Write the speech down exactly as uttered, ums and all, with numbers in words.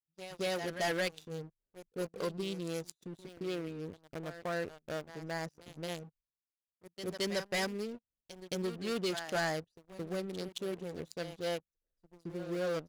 Yet with direction, with obedience to superiors on the part of the mass of men. Within the family, in the Druidic tribes, the women and children were subject to the will of